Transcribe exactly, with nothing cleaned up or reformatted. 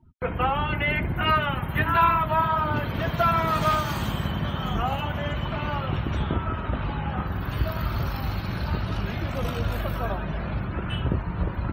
किसान एकता जिंदाबाद जिंदाबाद। किसान एकता